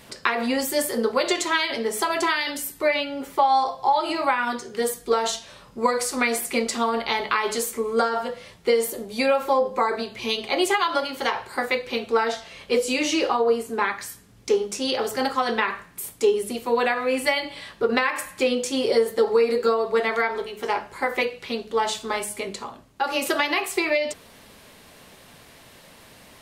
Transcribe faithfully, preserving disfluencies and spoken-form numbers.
I've used this in the wintertime, in the summertime, spring, fall, all year round. This blush works for my skin tone, and I just love this beautiful Barbie pink. Anytime I'm looking for that perfect pink blush, it's usually always Mac's Dainty. I was gonna call it Mac's Daisy for whatever reason, but Mac's Dainty is the way to go whenever I'm looking for that perfect pink blush for my skin tone. Okay, so my next favorite